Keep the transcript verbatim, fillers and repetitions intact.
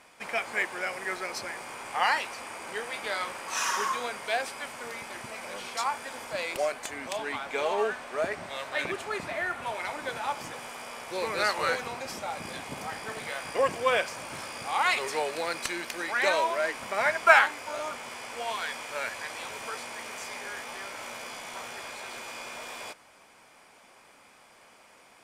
Cut paper, that one goes out same. All right, here we go. We're doing best of three. They're taking a shot to the face. One, two, three, oh go. Lord. Right? Hey, which way's the air blowing? I want to go the opposite. Blowing this way. Going on this side then. All right, here we go. Northwest. All right. So we're going one, two, three, Round go. Right? Behind and back. Number one. All right. And the only person that can see her is